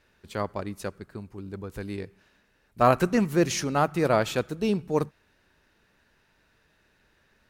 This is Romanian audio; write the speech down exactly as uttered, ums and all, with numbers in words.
făcea apariția pe câmpul de bătălie. Dar atât de înverșunat era și atât de important